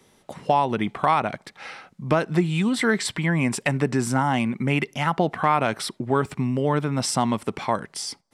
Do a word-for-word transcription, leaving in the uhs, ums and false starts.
quality product. But the user experience and the design made Apple products worth more than the sum of the parts.